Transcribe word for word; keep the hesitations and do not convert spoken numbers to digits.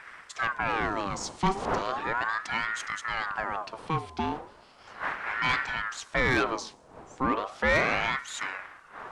Temporary is fifty. How many times does nine go into fifty? nine times five is forty-five, so